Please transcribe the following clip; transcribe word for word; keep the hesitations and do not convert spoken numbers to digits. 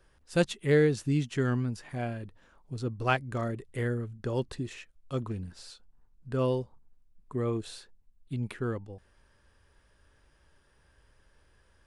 Such air as these Germans had was a blackguard air of doltish ugliness, dull, gross, incurable.